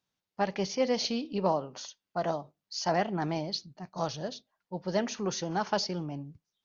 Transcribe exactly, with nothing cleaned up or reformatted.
Perquè si és així i vols, però, saber-ne més, de coses, ho podem solucionar fàcilment.